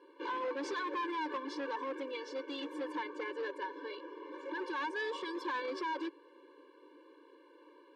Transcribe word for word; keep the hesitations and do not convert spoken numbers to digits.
呃，我们是澳大利亚公司，然后今年是第一次参加这个展会。那主要是宣传一下就。